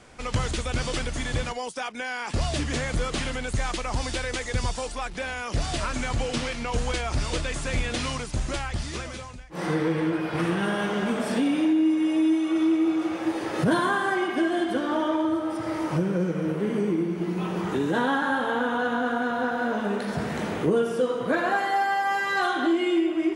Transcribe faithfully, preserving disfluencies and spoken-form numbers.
Cause I never been defeated and I won't stop now. Keep your hands up, get them in the sky for the homies that ain't making it, my folks locked down. I never went nowhere, but they saying loot is back. Blame it on that. By the dawn's early light was so bright.